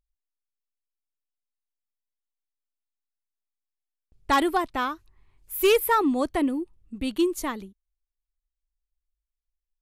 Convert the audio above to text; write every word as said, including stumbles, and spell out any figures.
తరువాత సీసా మూతను బిగించాలి.